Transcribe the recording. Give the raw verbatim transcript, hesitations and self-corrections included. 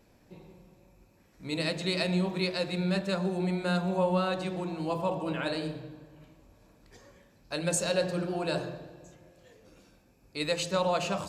من أجل أن يبرئ ذمته مما هو واجب وفرض عليه. المسألة الأولى: إذا اشترى شخص